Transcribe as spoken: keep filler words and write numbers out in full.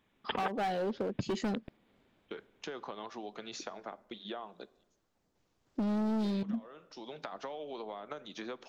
好感有所提升。对，这个可能是我跟你想法不一样的地方。嗯，不找人主动打招呼的话，那你这些